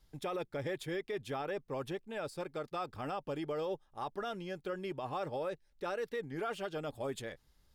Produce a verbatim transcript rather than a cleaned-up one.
સંચાલક કહે છે કે, જ્યારે પ્રોજેક્ટને અસર કરતા ઘણા પરિબળો આપણા નિયંત્રણની બહાર હોય ત્યારે તે નિરાશાજનક હોય છે.